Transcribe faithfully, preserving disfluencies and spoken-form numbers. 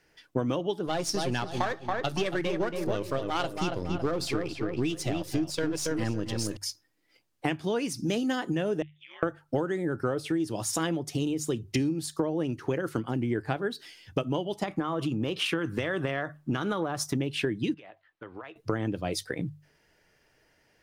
where mobile devices are now part of the everyday workflow for a lot of people in grocery, retail, food service, and logistics. And employees may not know that you're ordering your groceries while simultaneously doom scrolling Twitter from under your covers, but mobile technology makes sure they're there nonetheless to make sure you get the right brand of ice cream.